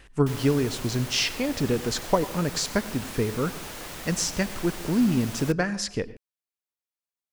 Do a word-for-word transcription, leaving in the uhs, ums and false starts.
Virgilius was enchanted at this quite unexpected favor and stepped with glee into the basket.